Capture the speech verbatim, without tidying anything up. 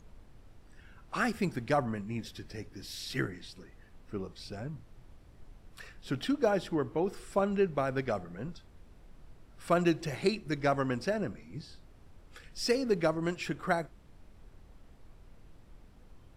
I think the government needs to take this seriously, Phillips said. So two guys who are both funded by the government, funded to hate the government's enemies, say the government should crack